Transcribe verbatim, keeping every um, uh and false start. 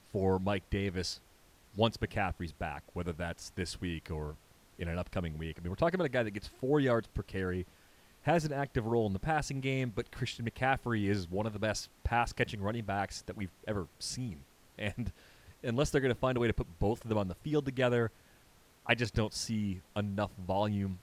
for Mike Davis once McCaffrey's back, whether that's this week or in an upcoming week. I mean, we're talking about a guy that gets four yards per carry, has an active role in the passing game, but Christian McCaffrey is one of the best pass-catching running backs that we've ever seen. And unless they're going to find a way to put both of them on the field together, I just don't see enough volume